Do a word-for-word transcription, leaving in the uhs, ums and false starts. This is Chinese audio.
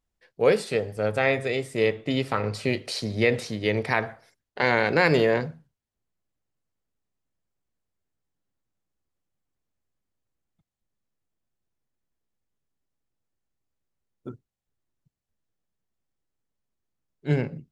我会选择在这一些地方去体验体验看。啊、那你呢？嗯